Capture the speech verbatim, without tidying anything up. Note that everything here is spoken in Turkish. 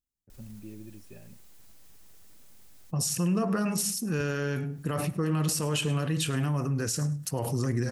yakınım diyebiliriz yani. Aslında ben e, grafik oyunları, savaş oyunları hiç oynamadım desem tuhafınıza gider.